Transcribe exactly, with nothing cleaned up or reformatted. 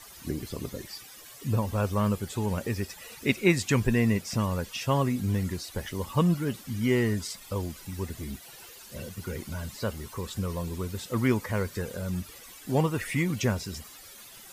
Mingus on the bass. Not a bad lineup at all, is it? It is jumping in. It's our Charlie Mingus special. one hundred years old he would have been, uh, the great man. Sadly, of course, no longer with us. A real character. Um, one of the few jazzers